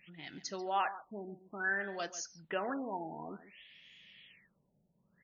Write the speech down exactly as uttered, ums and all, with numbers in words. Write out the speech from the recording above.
him, to watch him learn what's going on.